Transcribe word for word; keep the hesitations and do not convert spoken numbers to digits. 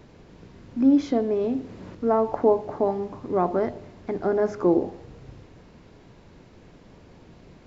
Lee Shermay Lau Kuo Kwong Robert and Ernest Goh